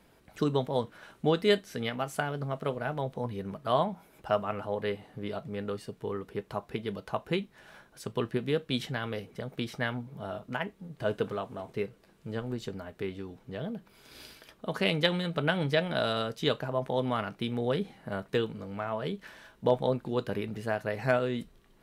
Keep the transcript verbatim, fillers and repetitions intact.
chui bông phồn mỗi tiết sự nhà bắt xa với thông qua program bông phồn hiện mặt đó thờ bạn là hồ đây vì ở miền đôi support hiệp topic và topic support hiệp viết pi nam này chẳng pi nam đánh thời từ block đầu tiên chẳng vi chuẩn này pe du nhớ này ok chẳng miền phần năng chẳng chỉ ở cả bông phồn mà là tim muối từ bằng màu ấy bông phồn cua thể hiện visa này hơi